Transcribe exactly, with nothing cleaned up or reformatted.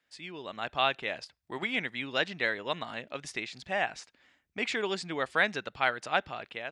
C U Alumni Podcast, where we interview legendary alumni of the station's past. Make sure to listen to our friends at the Pirates Eye Podcast